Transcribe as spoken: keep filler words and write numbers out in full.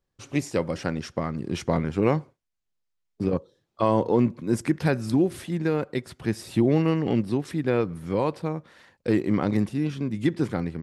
Du sprichst ja wahrscheinlich Spani Spanisch, oder? So. Äh, und es gibt halt so viele Expressionen und so viele Wörter äh, im Argentinischen, die gibt es gar nicht im